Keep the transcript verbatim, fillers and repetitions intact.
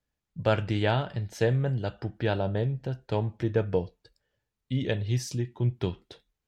Bardigl ensemen la pupialamenta ton pli dabot, ir en hisli cun tut.